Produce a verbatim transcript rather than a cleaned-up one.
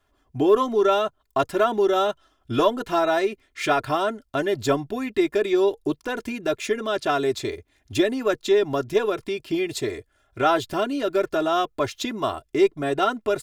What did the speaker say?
બોરોમુરા, અથરામુરા, લોંગથારાઈ, શાખાન અને જમ્પુઈ ટેકરીઓ ઉત્તરથી દક્ષિણમાં ચાલે છે, જેની વચ્ચે મધ્યવર્તી ખીણ છે, રાજધાની અગરતલા પશ્ચિમમાં એક મેદાન પર